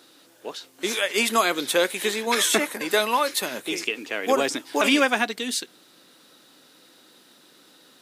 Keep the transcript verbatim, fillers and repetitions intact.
What? He, he's not having turkey because he wants chicken. He don't like turkey. He's getting carried what, away, isn't he? Have you ever had a goose?